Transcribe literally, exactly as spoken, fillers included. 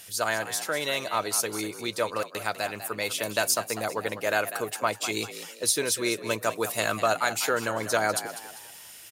Zion is training. Obviously, we, we don't really have that information. That's something that we're going to get out of Coach Mike G as soon as we link up with him. But I'm sure knowing Zion's